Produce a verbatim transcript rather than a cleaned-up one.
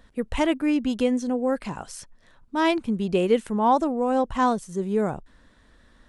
Your pedigree begins in a workhouse. Mine can be dated from all the royal palaces of Europe.